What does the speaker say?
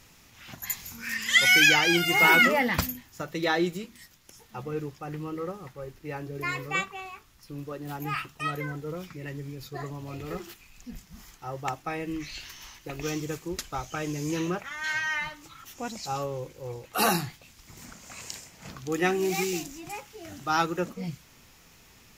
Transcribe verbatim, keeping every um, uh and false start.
सत्ययाई जी बाग सत्ययाई जी अब रूपाली मंडल अब प्रियांजलि मंडल सुमपनानी कुमारी मंडल निरंजन सोलमा मंडल आ बापा एन जंगुआन जी को बापा एन यंगमर आ बोजांग जी बाग